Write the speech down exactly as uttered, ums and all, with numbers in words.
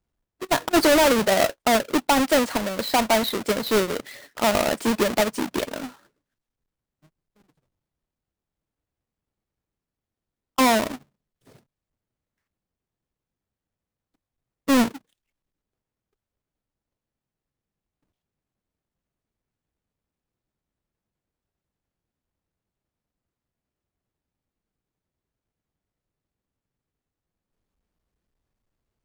那澳洲那里的呃一般正常的上班时间是呃几点到几点呢？哦，嗯